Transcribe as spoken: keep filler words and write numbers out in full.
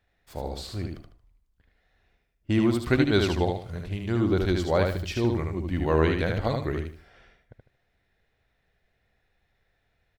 fall asleep. He was pretty miserable, and he knew that his wife and children would be worried and hungry.